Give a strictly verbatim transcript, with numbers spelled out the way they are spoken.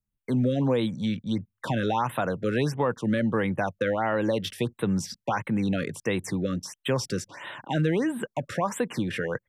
in one way, you, you kind of laugh at it, but it is worth remembering that there are alleged victims back in the United States who want justice. And there is a prosecutor